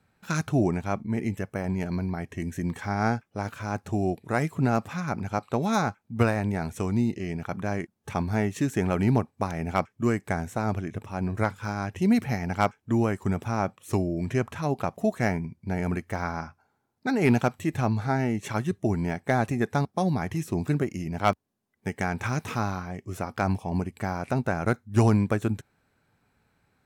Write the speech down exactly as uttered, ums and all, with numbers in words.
ราคาถูกนะครับ Made in Japan เนี่ยมันหมายถึงสินค้าราคาถูกไร้คุณภาพนะครับแต่ว่าแบรนด์อย่าง Sony เองนะครับได้ทำให้ชื่อเสียงเหล่านี้หมดไปนะครับด้วยการสร้างผลิตภัณฑ์ราคาที่ไม่แพงนะครับด้วยคุณภาพสูงเทียบเท่ากับคู่แข่งในอเมริกานั่นเองนะครับที่ทำให้ชาวญี่ปุ่นเนี่ยกล้าที่จะตั้งเป้าหมายที่สูงขึ้นไปอีกนะครับในการท้าทายอุตสาหกรรมของอเมริกาตั้งแต่รถยนต์ไปจน